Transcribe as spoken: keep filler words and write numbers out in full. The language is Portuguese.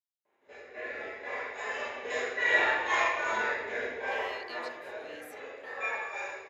É, eu já fui assim